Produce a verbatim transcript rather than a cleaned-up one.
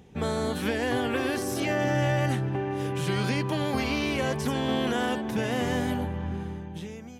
Main vers le ciel, je réponds oui à ton appel. J'ai mis